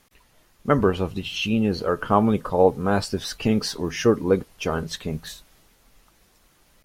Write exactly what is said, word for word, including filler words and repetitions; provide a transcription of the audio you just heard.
Members of this genus are commonly called mastiff skinks or short-legged giant skinks.